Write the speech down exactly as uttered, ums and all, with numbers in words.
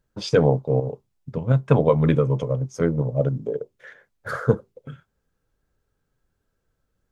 しても、こう、どうやってもこれ無理だぞとかね、そういうのもあるんで。